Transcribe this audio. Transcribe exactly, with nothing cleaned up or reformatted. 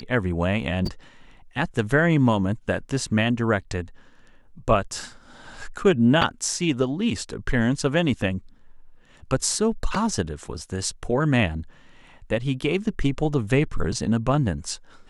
every way, and at the very moment that this man directed, but could not see the least appearance of anything. But so positive was this poor man that he gave the people the vapors in abundance,